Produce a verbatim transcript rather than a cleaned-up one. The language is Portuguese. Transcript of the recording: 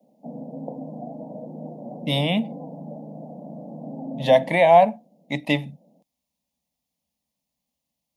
E já criaram e teve